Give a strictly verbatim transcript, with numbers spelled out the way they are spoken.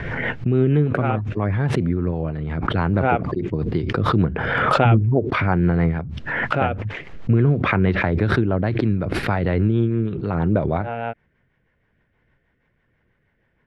มื้อนึงประมาณร้อยห้าสิบยูโรอะไรเงี้ยครับร้านแบบปกติปกติก็คือเหมือนมื้อหกพันอะไรครับครับมื้อหกพันในไทยก็คือเราได้กินแบบไฟน์ไดนิ่งร้านแบบว่า